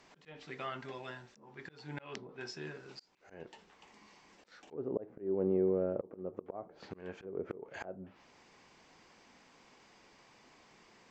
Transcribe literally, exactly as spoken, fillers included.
potentially gone to a landfill, because who knows what this is. Right. What was it like for you when you uh, opened up the box? I mean, if it, if it had